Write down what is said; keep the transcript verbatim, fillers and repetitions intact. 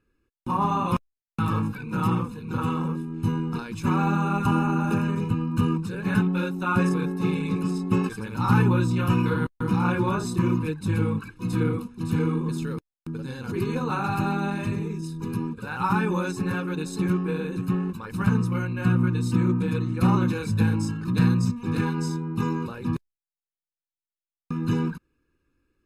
Oh, enough, enough, enough. I try to empathize with teens, 'cause when I was younger, I was stupid too, too, too. It's true. But then I realized that I was never this stupid. My friends were never this stupid. Y'all are just dense, dense, dense. Like